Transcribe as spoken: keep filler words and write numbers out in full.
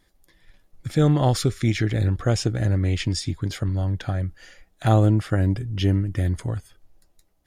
The film also featured an impressive animation sequence from longtime Allen friend Jim Danforth.